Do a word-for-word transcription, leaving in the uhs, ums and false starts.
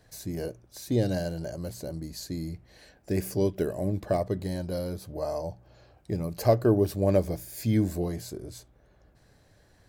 C N N and M S N B C. They float their own propaganda as well. You know, Tucker was one of a few voices.